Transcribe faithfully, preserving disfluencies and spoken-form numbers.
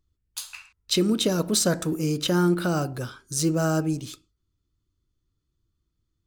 Kimu kyakusatu ekyankaaga ziba abiri.